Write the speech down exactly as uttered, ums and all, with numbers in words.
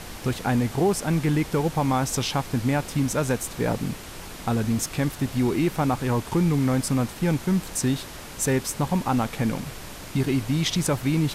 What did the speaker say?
durch eine groß angelegte Europameisterschaft mit mehr Teams ersetzt werden. Allerdings kämpfte die UEFA nach ihrer Gründung neunzehnhundertvierundfünfzig selbst noch um Anerkennung. Ihre Idee stieß auf wenig